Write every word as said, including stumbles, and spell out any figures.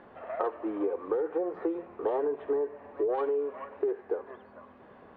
of the Emergency Management Warning System.